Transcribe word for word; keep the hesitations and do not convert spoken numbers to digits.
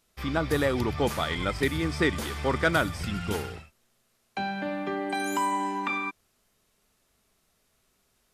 Final de la Eurocopa en la Serie en Serie por Canal cinco.